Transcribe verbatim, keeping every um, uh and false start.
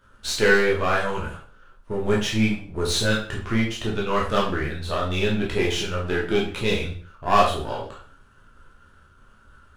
Stereo of Iona, from which he was sent to preach to the Northumbrians on the invitation of their good king, Oswald.